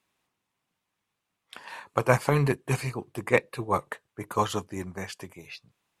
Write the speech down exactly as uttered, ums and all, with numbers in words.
But I found it difficult to get to work because of the investigation.